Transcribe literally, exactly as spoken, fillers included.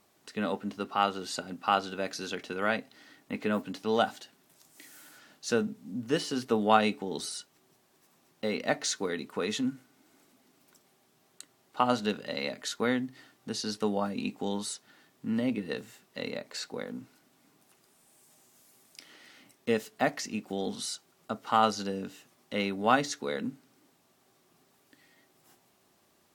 It's going to open to the positive side. Positive x's are to the right. And it can open to the left. So this is the y equals ax squared equation. Positive ax squared. This is the y equals negative ax squared. If x equals a positive ay squared,